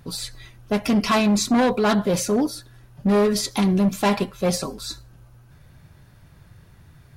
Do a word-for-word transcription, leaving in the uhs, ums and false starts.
that contain small blood vessels, nerves and lymphatic vessels.